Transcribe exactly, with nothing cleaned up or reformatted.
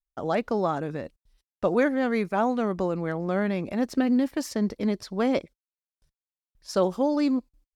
I like a lot of it. But we're very vulnerable and we're learning, and it's magnificent in its way. So holy